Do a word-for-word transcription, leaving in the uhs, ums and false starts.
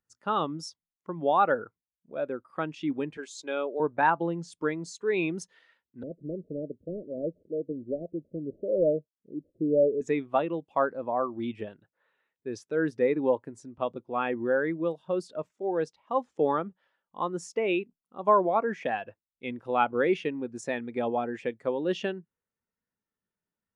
comes from water, whether crunchy winter snow or babbling spring streams, not to mention all the plant life sloping droplets from the soil. H two O is a vital part of our region. This Thursday, the Wilkinson Public Library will host a forest health forum on the state of our watershed in collaboration with the San Miguel Watershed Coalition